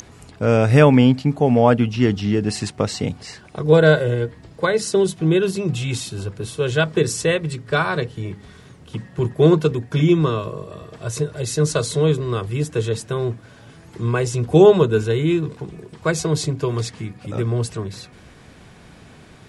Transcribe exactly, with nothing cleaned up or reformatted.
uh, realmente incomode o dia a dia desses pacientes. Agora, é, quais são os primeiros indícios? A pessoa já percebe de cara que, que por conta do clima, as, as sensações na vista já estão mais incômodas? Aí, quais são os sintomas que, que demonstram isso?